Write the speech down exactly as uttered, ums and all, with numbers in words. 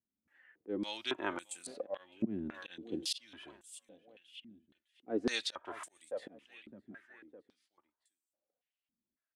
Their molded images are wind and confusion. Isaiah chapter forty-two.